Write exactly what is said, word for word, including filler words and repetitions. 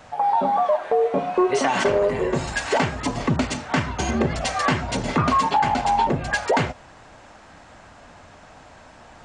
Isa.